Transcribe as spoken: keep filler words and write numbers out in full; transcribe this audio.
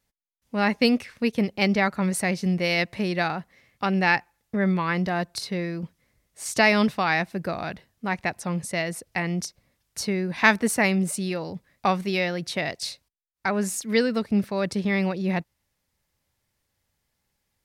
Well, I think we can end our conversation there, Peter, on that reminder to stay on fire for God, like that song says, and to have the same zeal of the early church. I was really looking forward to hearing what you had